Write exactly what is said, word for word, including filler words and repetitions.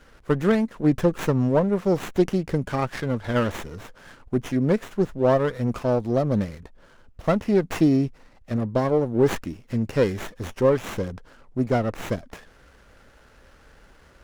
For drink, we took some wonderful sticky concoction of Harris's, which you mixed with water and called lemonade, plenty of tea, and a bottle of whiskey, in case, as George said, we got upset.